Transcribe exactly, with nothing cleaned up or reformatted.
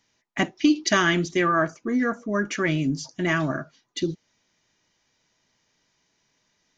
At peak times there are three or four trains an hour to